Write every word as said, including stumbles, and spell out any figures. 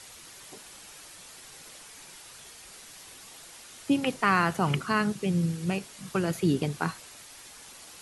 ที่มีตาสองข้างเป็นไม่คนละสีกันปะ